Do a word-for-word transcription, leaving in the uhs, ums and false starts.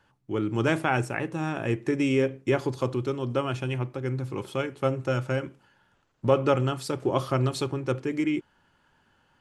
والمدافع ساعتها هيبتدي ي- ياخد خطوتين قدام عشان يحطك انت في الاوفسايد، فانت فاهم، بدر نفسك واخر نفسك وانت بتجري.